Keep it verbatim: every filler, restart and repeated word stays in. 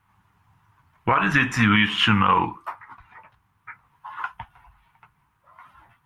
What is it you wish to know?